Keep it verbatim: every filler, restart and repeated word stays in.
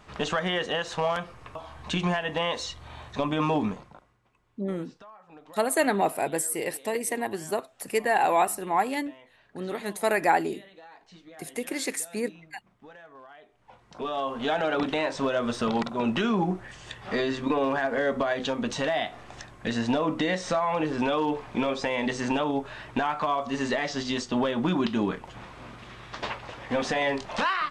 This right here is S one. Teach me how to dance. It's gonna be a movement. امم خلاص انا موافقة، بس اختاري سنة بالظبط كده او عصر معين ونروح نتفرج عليه. تفتكري شكسبير؟ Well, y'all know that we dance or whatever, so what we're gonna do is we're gonna have everybody jump into that. This is no diss song, this is no, you know what I'm saying, this is no knockoff, this is actually just the way we would do it. You know what I'm saying?